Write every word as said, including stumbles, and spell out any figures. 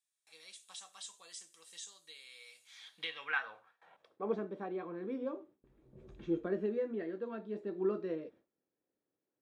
que veáis paso a paso cuál es el proceso de, de doblado. Vamos a empezar ya con el vídeo. Si os parece bien, mira, yo tengo aquí este culote